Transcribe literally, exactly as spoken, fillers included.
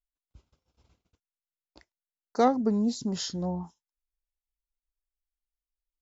как бы не смешно